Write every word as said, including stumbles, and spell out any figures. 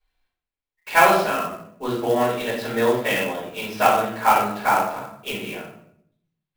Kailasam was born in a Tamil family in southern Karnataka, India.